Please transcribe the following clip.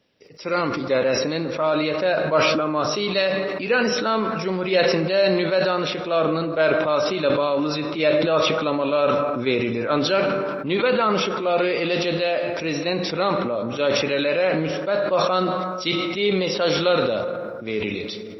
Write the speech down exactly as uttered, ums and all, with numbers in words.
Trump idarəsinin fəaliyyətə başlaması ilə İran İslam Cumhuriyyətində nüvə danışıqlarının bərpası ilə bağlı ziddiyyətli açıqlamalar verilir. Ancaq nüvə danışıqları eləcə də Prezident Trumpla müzakirələrə müsbət baxan ciddi mesajlar da verilir.